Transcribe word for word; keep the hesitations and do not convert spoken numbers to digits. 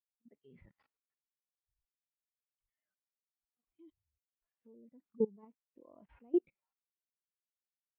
the cases. Okay, so let us go back to our slide.